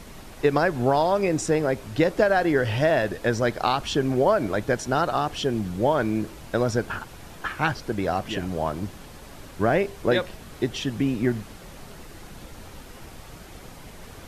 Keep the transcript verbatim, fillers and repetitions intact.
am I wrong in saying, like, get that out of your head as, like, option one? Like, that's not option one unless it ha has to be option yeah. one, right? Like, yep. it should be your...